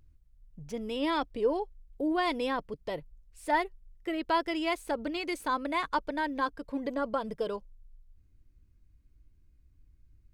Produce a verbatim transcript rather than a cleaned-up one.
जनेहा प्यो, उ'ऐ नेहा पुत्तर। सर, कृपा करियै सभनें दे सामनै अपना नक्क खुंडना बंद करो।